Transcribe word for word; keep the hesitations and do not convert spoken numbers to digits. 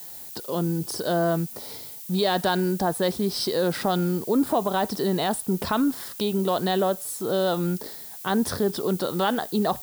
und ähm, wie er dann tatsächlich äh, schon unvorbereitet in den ersten Kampf gegen Lord Naloth ähm, antritt und dann ihn auch